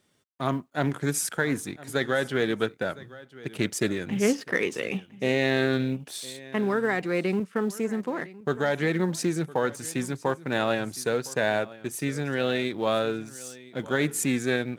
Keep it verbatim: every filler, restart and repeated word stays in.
Um, I'm this is crazy because I graduated with them, the Cape Cityans. It is crazy. And and we're graduating from season four. We're graduating from season four. It's a season four finale. I'm so sad. The season really was a great season.